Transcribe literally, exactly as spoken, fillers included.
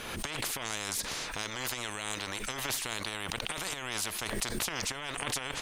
big fires uh, moving around in the Overstrand area, but other areas affected too. Joanne Otto